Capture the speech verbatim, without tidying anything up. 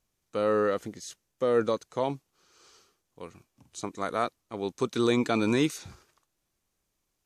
Spur, I think it's spur dot com or something like that. I will put the link underneath.